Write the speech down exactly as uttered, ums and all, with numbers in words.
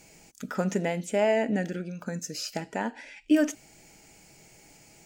kontynencie na drugim końcu świata i od